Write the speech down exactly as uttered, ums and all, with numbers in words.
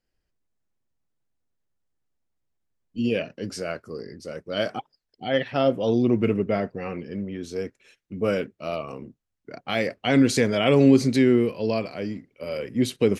Yeah, exactly, exactly. I I I have a little bit of a background in music, but um I I understand that I don't listen to a lot. I uh used to play the